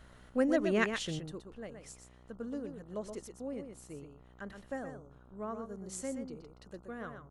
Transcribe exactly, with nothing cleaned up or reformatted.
When, when the, the reaction, reaction took place, the balloon had lost its buoyancy and fell rather than descended to the ground.